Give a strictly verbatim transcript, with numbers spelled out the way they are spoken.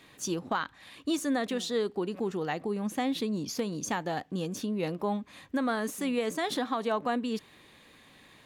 计划，意思呢就是鼓励雇主来雇佣三十岁以下的年轻员工。那么四月三十号就要关闭